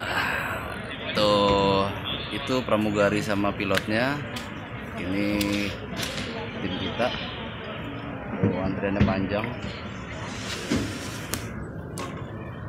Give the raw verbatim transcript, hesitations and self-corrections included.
Tuh, itu pramugari sama pilotnya. Ini tim kita. Oh, antriannya panjang.